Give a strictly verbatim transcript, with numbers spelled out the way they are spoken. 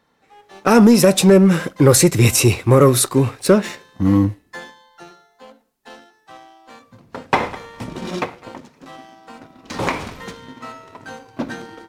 A my začneme nosit věci, Morousku, což? Hmm.